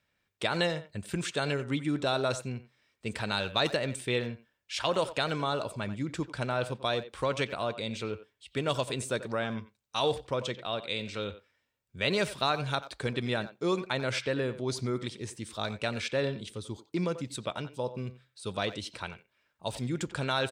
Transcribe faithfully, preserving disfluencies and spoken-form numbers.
Gerne ein fünf Sterne Review dalassen, den Kanal weiterempfehlen. Schaut auch gerne mal auf meinem YouTube-Kanal vorbei, Project Archangel. Ich bin auch auf Instagram, auch Project Archangel. Wenn ihr Fragen habt, könnt ihr mir an irgendeiner Stelle, wo es möglich ist, die Fragen gerne stellen. Ich versuche immer, die zu beantworten, soweit ich kann. Auf dem YouTube-Kanal